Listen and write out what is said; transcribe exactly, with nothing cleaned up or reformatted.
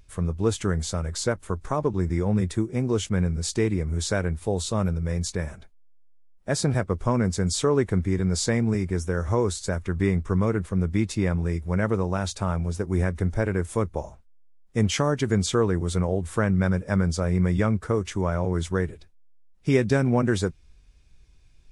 from the blistering sun except for probably the only two Englishmen in the stadium who sat in full sun in the main stand. Essendon opponents in Surly compete in the same league as their hosts after being promoted from the B T M League whenever the last time was that we had competitive football. In charge of in Surly was an old friend Mehmet Emin Zaim, a young coach who I always rated. He had done wonders at